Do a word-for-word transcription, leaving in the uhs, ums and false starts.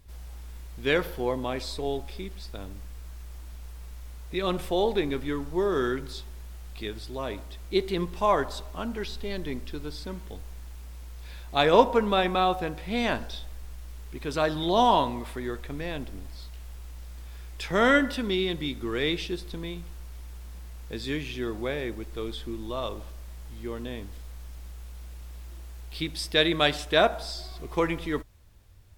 Therefore my soul keeps them. The unfolding of your words gives light. It imparts understanding to the simple. I open my mouth and pant, because I long for your commandments. Turn to me and be gracious to me, as is your way with those who love your name. Keep steady my steps according to your